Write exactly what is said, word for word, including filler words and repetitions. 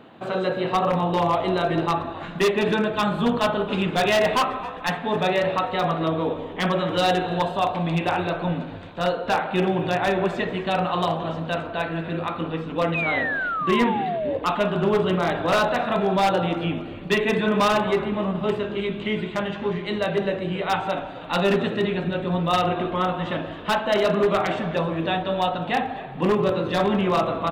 التي حرم الله الا بالحق baker जो न काजू कत्ल की बगैर हक असपो बगैर हक क्या मतलब गो अमदन ज़ालिकुम वसाकुम बिहि लअल्लकुम ताकिलून तो आयो वसियत करन अल्लाह ताला सिन तरफ ताकि न फिर अकल हासिल गरने आयत दयम अकल दोज जमात वला तकरबु माल अल यतीम बेकर जो माल यतीमन हासिल की खीज खनश कोशिश इल्ला बिल्लती ही अहसन अगर इस तरीके से न माल रटो पान निशन हत्ता यबलुग अशुद्धहु युतान तो वातन क्या बुलुगत जवानी वातन